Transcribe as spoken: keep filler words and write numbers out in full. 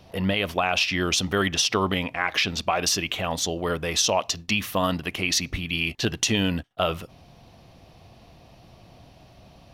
in May of last year, some very disturbing actions by the city council where they sought to defund the K C P D to the tune of